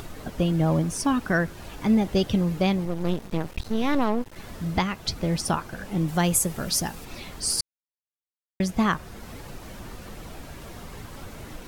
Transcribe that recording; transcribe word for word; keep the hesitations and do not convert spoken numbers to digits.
what they know in soccer, and that they can then relate their piano back to their soccer and vice versa. So there's that.